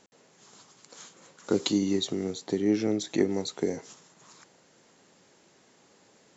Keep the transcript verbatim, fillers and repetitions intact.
какие есть монастыри женские в москве